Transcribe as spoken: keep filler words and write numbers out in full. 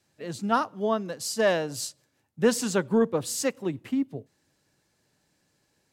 is not one that says this is a group of sickly people.